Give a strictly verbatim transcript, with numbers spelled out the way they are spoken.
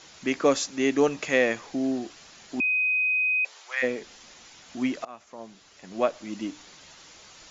because they don't care who, who where we are from and what we did.